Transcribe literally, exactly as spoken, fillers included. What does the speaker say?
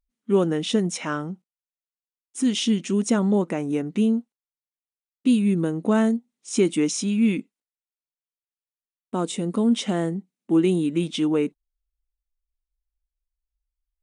若能胜强，自是诸将莫敢言兵。必遇门关，谢绝西域。保全功臣，不令以立之为